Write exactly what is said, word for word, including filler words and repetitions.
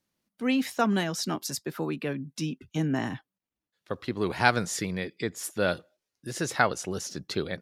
brief thumbnail synopsis before we go deep in there. For people who haven't seen it, it's the this is how it's listed too. And